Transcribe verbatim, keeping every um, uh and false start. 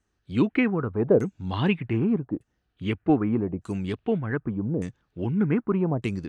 யூகேவோட weather மாறிக்கிட்டே இருக்கு. எப்போ வெயில் அடிக்கும், எப்போ மழை பெய்யும்னு ஒண்ணுமே புரிய மாட்டேங்குது.